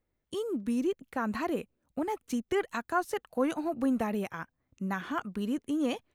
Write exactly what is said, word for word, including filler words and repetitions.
ᱤᱧ ᱵᱤᱨᱤᱫ ᱠᱟᱸᱫᱷᱟ ᱨᱮ ᱚᱱᱟ ᱪᱤᱛᱟᱹᱨ ᱟᱸᱠᱟᱣ ᱥᱮᱫ ᱠᱚᱭᱚᱜ ᱦᱚᱸ ᱵᱟᱹᱧ ᱫᱟᱲᱮᱭᱟᱜᱼᱟ ᱾ ᱱᱟᱦᱟᱜ ᱵᱤᱨᱤᱫ ᱤᱧᱮ